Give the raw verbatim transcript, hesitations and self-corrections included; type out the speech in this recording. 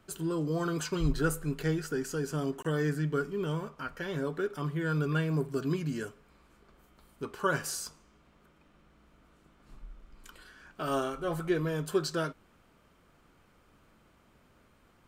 Just a little warning screen just in case they say something crazy, but you know, I can't help it. I'm here in the name of the media, the press. Uh, don't forget, man, twitch dot com.